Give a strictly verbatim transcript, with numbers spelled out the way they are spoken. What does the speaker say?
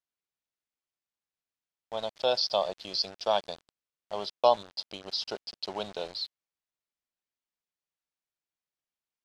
When I first started using Dragon, I was bummed to be restricted to Windows.